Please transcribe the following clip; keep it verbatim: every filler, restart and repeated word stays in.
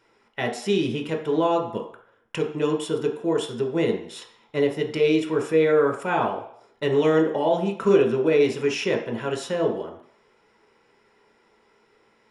At sea he kept a logbook, took notes of the course of the winds, and if the days were fair or foul, and learned all he could of the ways of a ship and how to sail one.